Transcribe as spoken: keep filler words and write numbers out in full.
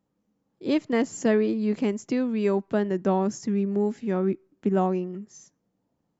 if necessary you can still reopen the doors to remove your belongings